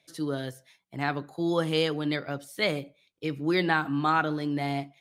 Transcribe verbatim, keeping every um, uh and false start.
to us and have a cool head when they're upset if we're not modeling that